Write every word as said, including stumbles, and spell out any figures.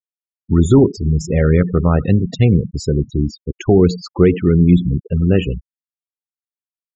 Resorts in this area provide entertainment facilities for tourists' greater amusement and leisure.